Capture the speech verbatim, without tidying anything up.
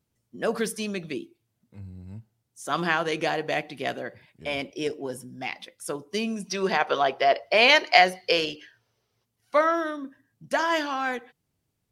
no Christine McVie. Mm-hmm. Somehow they got it back together, yeah. and it was magic. So things do happen like that. And as a firm, diehard